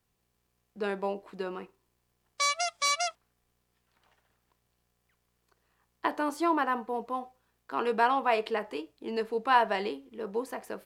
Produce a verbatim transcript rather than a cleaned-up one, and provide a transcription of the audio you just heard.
d'un bon coup de main. Attention, Madame Pompon, quand le ballon va éclater, il ne faut pas avaler le beau saxophone.